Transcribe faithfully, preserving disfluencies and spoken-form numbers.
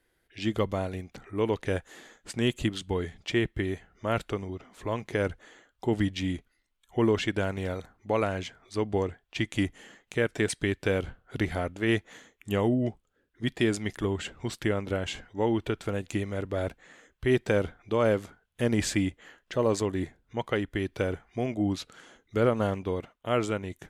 Zsiga Bálint, Loloke, Snake Hips Boy, Csépé, Márton úr, Flanker, Kovi G, Hollósi Dániel, Balázs, Zobor, Csiki, Kertész Péter, Richard V, Nyau, Vitéz Miklós, Huszti András, Vault ötvenegy Gamerbar, Péter, Daev, Enisi, Csalazoli, Makai Péter, Mongúz, Beranándor, Arzenik,